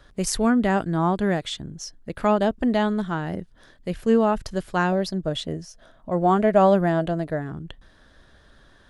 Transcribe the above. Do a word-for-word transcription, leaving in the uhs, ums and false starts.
They swarmed out in all directions. They crawled up and down the hive. They flew off to the flowers and bushes, or wandered all around on the ground.